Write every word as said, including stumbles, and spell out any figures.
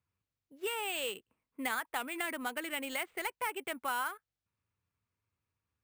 ஏ, நான் தமிழ்நாடு மகளிர் அணில செலக்ட் ஆகிட்டேன்பா.